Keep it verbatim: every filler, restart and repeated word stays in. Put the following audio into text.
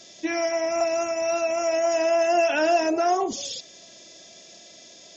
شاء نصر